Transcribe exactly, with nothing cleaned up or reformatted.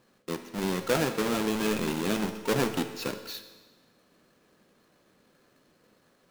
et meie kahetoaline ei jäänud kohe kitsaks.